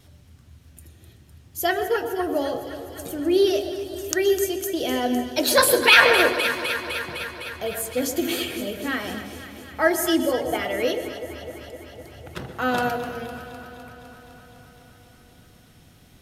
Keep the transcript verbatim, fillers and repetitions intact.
seven point four volt, three, three sixty amp. It's just a battery! It's just a battery, fine. R C volt battery. Um,